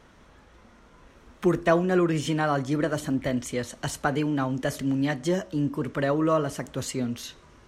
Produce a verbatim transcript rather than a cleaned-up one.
Porteu-ne l'original al llibre de sentències, espadiu-ne un testimoniatge i incorporeu-lo a les actuacions.